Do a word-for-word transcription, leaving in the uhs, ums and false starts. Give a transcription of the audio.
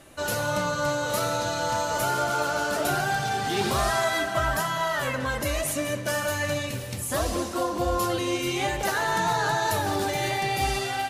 सबको बोलिए